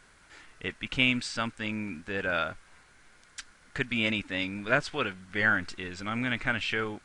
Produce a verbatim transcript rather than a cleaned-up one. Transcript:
It became something that uh, could be anything. That's what a variant is, and I'm going to kind of show